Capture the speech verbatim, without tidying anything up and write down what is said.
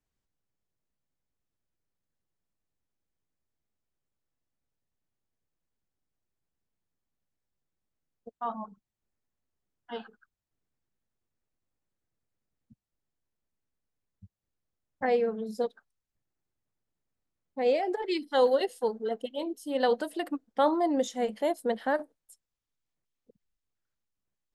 اه. ايوه. ايوه بالظبط. هيقدر يخوفه، لكن انتي لو طفلك مطمن مش هيخاف من حد.